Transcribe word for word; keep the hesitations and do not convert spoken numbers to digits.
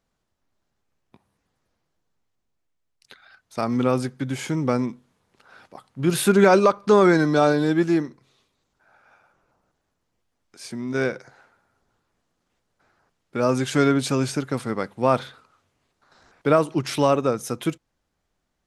Sen birazcık bir düşün. Ben bak bir sürü geldi aklıma benim yani ne bileyim. Şimdi birazcık şöyle bir çalıştır kafayı bak. Var. Biraz uçlarda. Satürn